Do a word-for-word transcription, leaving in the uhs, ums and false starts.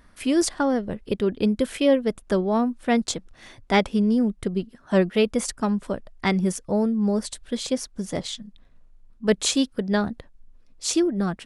Fused, however, it would interfere with the warm friendship that he knew to be her greatest comfort and his own most precious possession. But she could not. She would not